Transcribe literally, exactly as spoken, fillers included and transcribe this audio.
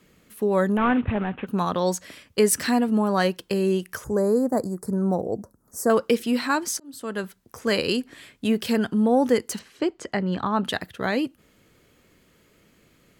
for non-parametric models is kind of more like a clay that you can mold. So if you have some sort of clay, you can mold it to fit any object, right?